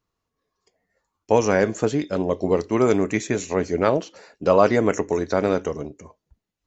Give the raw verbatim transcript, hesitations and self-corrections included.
Posa èmfasi en la cobertura de notícies regionals de l'àrea metropolitana de Toronto.